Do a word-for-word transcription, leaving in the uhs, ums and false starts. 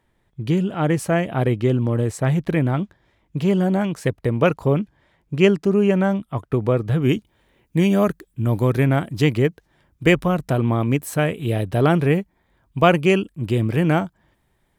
ᱜᱮᱞᱟᱨᱮᱥᱟᱭ ᱟᱨᱮᱜᱮᱞ ᱢᱚᱲᱮ ᱥᱟᱹᱦᱤᱛ ᱨᱮᱱᱟᱜ ᱜᱮᱞ ᱟᱱᱟᱜ ᱥᱮᱯᱴᱮᱢᱵᱚᱨ ᱠᱷᱚᱱ ᱜᱮᱞ ᱛᱩᱨᱩᱭ ᱟᱱᱟᱜ ᱚᱠᱴᱳᱵᱚᱨ ᱫᱷᱟᱹᱵᱤᱡ ᱱᱤᱭᱩᱤᱭᱚᱨᱠ ᱱᱚᱜᱚᱨ ᱨᱮᱱᱟᱜ ᱡᱮᱜᱮᱫ ᱵᱮᱯᱟᱨ ᱛᱟᱞᱢᱟ ᱢᱤᱫᱥᱟᱭ ᱮᱭᱟᱭ ᱫᱟᱞᱟᱱ ᱨᱮ ᱵᱟᱨᱜᱮᱞ ᱜᱮᱢ ᱨᱮᱱᱟᱜ